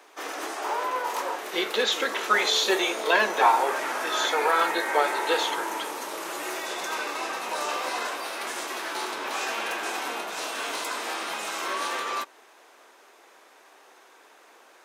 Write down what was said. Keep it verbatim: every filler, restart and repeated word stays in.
The district-free city Landau is surrounded by the district.